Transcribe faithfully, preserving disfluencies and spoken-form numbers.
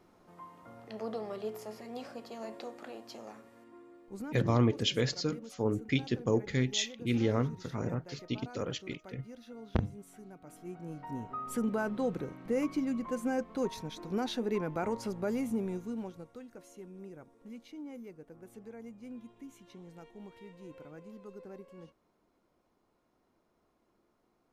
Er war mit der Schwester von Peter Bocage, Liliane, verheiratet, die Gitarre spielte.